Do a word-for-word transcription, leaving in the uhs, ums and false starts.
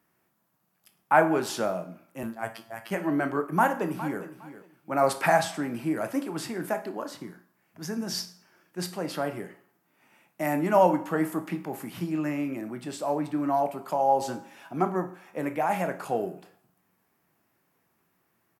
I was, um, and I, I can't remember, it might have been here when I was pastoring here. I think it was here. In fact, it was here. It was in this, this place right here. And you know, we pray for people for healing, and we just always doing altar calls. And I remember, and a guy had a cold.